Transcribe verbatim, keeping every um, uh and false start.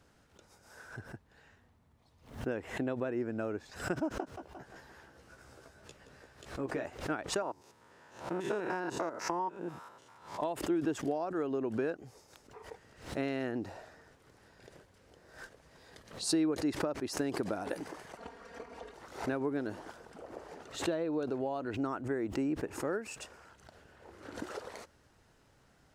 Look, nobody even noticed. Okay, all right, so I'm gonna start foaming off through this water a little bit and see what these puppies think about it. Now we're gonna stay where the water's not very deep at first.